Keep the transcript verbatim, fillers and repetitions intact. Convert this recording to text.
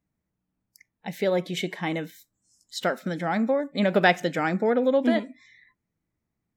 I feel like you should kind of start from the drawing board, you know, go back to the drawing board a little bit. Mm-hmm.